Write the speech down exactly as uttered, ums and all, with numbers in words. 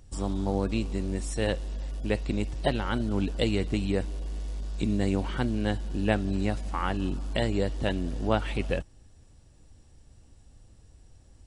مواليد النساء، لكن اتقال عنه الآية دي إن يوحنا لم يفعل آية واحدة.